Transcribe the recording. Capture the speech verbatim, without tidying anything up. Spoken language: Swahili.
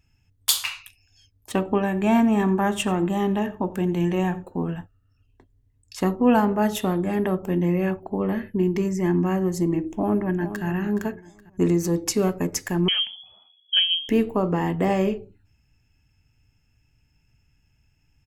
Chakula gani ambacho Waganda hupendelea kula? Chakula ambacho Waganda hupendelea kula ni ndizi ambazo zimepondwa na karanga zilizotiwa katika mafuta pikwa baadaye